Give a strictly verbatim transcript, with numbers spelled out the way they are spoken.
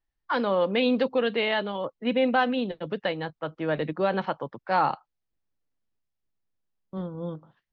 あの、メインどころで、あの、リメンバーミーの舞台になったって言われるグアナファトとか、うんうん。